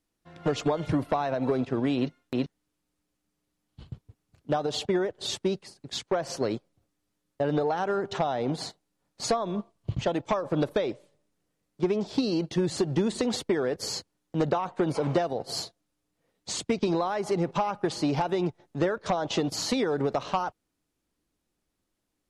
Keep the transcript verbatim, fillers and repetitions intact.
Verse one through five I'm going to read. Now the Spirit speaks expressly that in the latter times some shall depart from the faith, giving heed to seducing spirits and the doctrines of devils, speaking lies in hypocrisy, having their conscience seared with a hot